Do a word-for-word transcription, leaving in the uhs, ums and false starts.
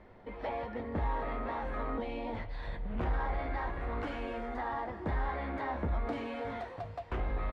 Baby, not enough for me, not enough for me, not, not enough for me.